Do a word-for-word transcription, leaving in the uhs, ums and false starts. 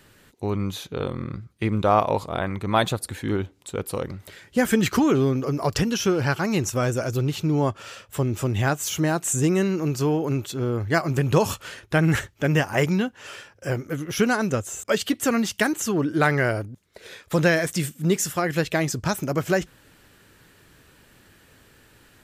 und ähm, eben da auch ein Gemeinschaftsgefühl zu erzeugen. Ja, finde ich cool. So eine, eine authentische Herangehensweise. Also nicht nur von, von Herzschmerz singen und so und äh, ja, und wenn doch, dann, dann der eigene. Ähm, schöner Ansatz. Euch gibt's ja noch nicht ganz so lange. Von daher ist die nächste Frage vielleicht gar nicht so passend, aber vielleicht